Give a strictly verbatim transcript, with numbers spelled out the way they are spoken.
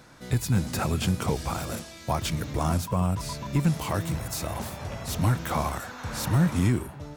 It's an intelligent co-pilot, watching your blind spots, even parking itself. Smart car, smart you.